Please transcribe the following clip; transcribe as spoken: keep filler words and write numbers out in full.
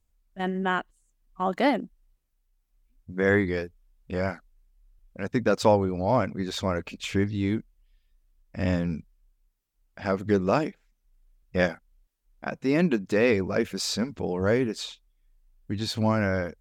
then that's all good. Very good. Yeah. And I think that's all we want. We just want to contribute and have a good life. Yeah. At the end of the day, life is simple, right? It's we just want to